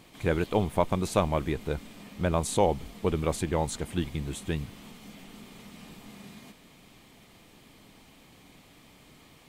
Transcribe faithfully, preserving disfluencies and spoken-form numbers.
kräver ett omfattande samarbete mellan Saab och den brasilianska flygindustrin.